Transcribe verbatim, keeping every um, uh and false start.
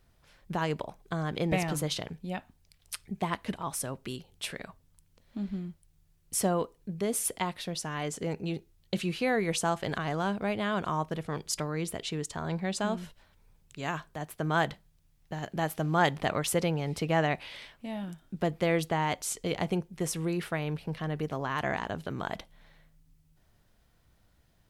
valuable um, in Bam. this position. Yep. That could also be true. Mm-hmm. So this exercise, you, if you hear yourself in Isla right now and all the different stories that she was telling herself, mm. yeah, that's the mud. That that's the mud that we're sitting in together. Yeah. But there's that, I think this reframe can kind of be the ladder out of the mud.